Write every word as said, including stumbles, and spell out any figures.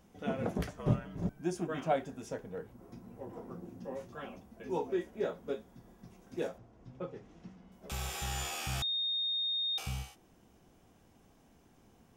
that at the time. This would ground. be tied to the secondary. Or, or, or ground, basically. Well, they, yeah, but, yeah, okay.